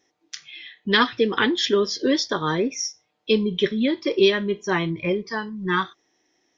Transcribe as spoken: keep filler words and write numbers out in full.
Nach dem Anschluss Österreichs emigrierte er mit seinen Eltern nach